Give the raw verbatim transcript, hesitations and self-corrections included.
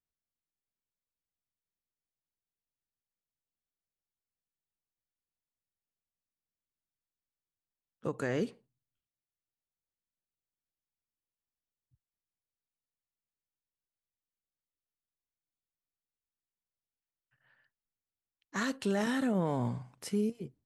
Ok. Ah, claro. Sí.